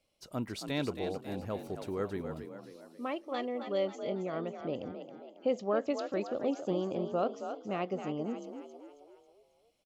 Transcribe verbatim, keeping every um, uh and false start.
It's understandable and helpful to everyone. Mike Leonard lives in Yarmouth, Maine. His work is frequently seen in books, magazines,